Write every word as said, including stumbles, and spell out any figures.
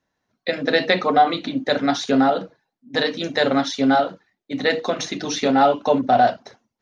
En dret econòmic internacional, dret internacional i dret constitucional comparat.